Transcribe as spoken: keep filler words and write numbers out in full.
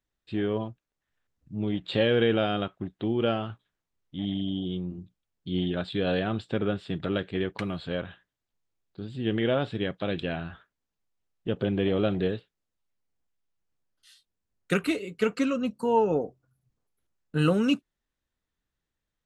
sido muy chévere la, la cultura y, y la ciudad de Ámsterdam siempre la he querido conocer. Entonces, si yo emigrara sería para allá y aprendería holandés. Creo que, creo que lo único, lo único